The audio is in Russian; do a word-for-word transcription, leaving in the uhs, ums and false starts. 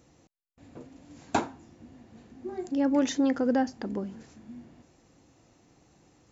я больше никогда с тобой